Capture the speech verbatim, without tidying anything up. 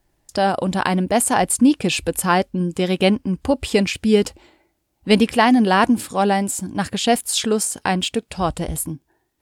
unter einem besser als niekisch bezahlten Dirigenten Puppchen spielt, wenn die kleinen Ladenfräuleins nach Geschäftsschluss ein Stück Torte essen.